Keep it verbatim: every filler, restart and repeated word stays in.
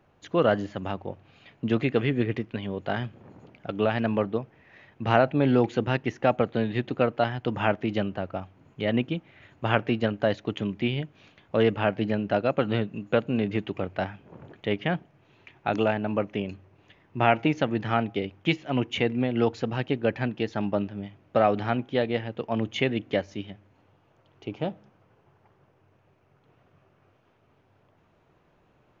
इसको राज्यसभा को, जो कि कभी विघटित नहीं होता है। अगला है नंबर दो, भारत में लोकसभा किसका प्रतिनिधित्व करता है? तो भारतीय जनता का, यानी कि भारतीय जनता इसको चुनती है और ये भारतीय जनता का प्रतिनिधित्व करता है। ठीक है। अगला है नंबर तीन, भारतीय संविधान के किस अनुच्छेद में लोकसभा के गठन के संबंध में प्रावधान किया गया है? तो अनुच्छेद इक्यासी है। ठीक है।